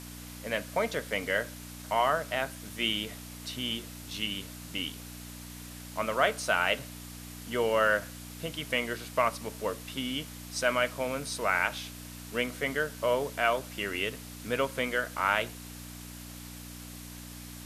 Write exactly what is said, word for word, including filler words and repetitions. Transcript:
And then pointer finger, R, F, V, T, G, B. On the right side, your pinky finger is responsible for P, semicolon, slash, ring finger, O, L, period, middle finger, I,